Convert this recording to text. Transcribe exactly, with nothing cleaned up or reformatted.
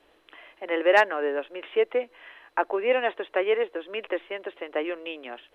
En el verano de dos mil siete acudieron a estos talleres dos mil trescientos treinta y uno niños,